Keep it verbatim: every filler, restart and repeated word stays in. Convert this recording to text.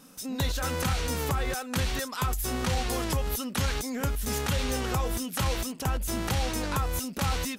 Nicht antanken, feiern mit dem Atzen-Logo. Schubsen, drücken, hüpfen, springen, raufen, saufen, tanzen, Bogen, Atzen, Party,